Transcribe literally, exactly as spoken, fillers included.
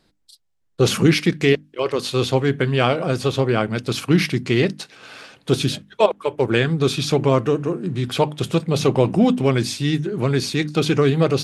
Das Frühstück geht, ja, das, das habe ich bei mir, auch- also das habe ich auch gemerkt. Das Frühstück geht, das ist überhaupt kein Problem. Das ist sogar, da- da- wie gesagt, das tut mir sogar gut, wenn ich sehe, wenn ich sehe, dass ich da immer das